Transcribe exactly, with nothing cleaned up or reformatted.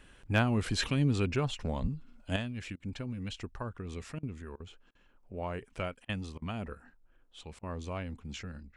Now, if his claim is a just one, and if you can tell me Mister Parker is a friend of yours, why, that ends the matter, so far as I am concerned.